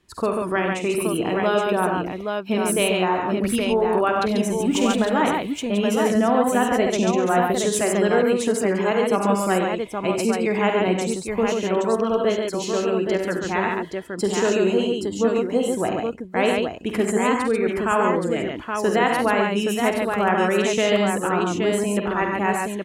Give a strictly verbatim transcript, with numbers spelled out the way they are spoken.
It's a quote from Brian Tracy. I loved um, I loved him saying that when people go up to him and say, you changed my life. And he says, no, it's not that I changed your life. It's just I literally took your head. It's almost like I took your head and I just pushed it over a little bit to show you a different path, to show you, hey, look this way, right? Because that's where your power is in. So that's why these types of collaborations, um, listening to podcasts,